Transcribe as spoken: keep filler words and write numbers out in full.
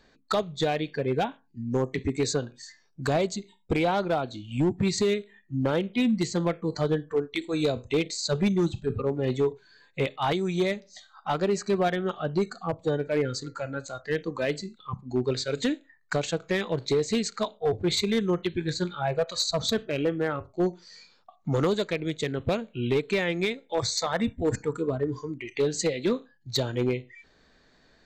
कब जारी करेगा नोटिफिकेशन। गाइज प्रयागराज यूपी से उन्नीस दिसंबर दो हज़ार बीस को ये अपडेट सभी न्यूज़पेपरों में जो आई हुई है। अगर इसके बारे में अधिक आप जानकारी हासिल करना चाहते हैं तो गाइज आप गूगल सर्च कर सकते हैं, और जैसे इसका ऑफिशियली नोटिफिकेशन आएगा तो सबसे पहले मैं आपको मनोज एकेडमी चैनल पर लेके आएंगे और सारी पोस्टों के बारे में हम डिटेल से है जो जानेंगे।